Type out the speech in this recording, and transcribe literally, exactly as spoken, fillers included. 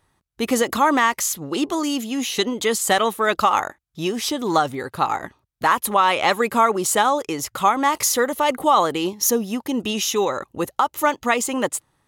Because at CarMax, we believe you shouldn't just settle for a car. You should love your car. That's why every car we sell is CarMax certified quality, so you can be sure with upfront pricing that's